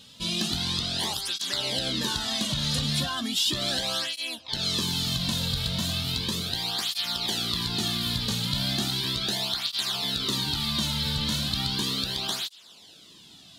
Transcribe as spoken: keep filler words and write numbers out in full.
After midnight, they call me Shirley.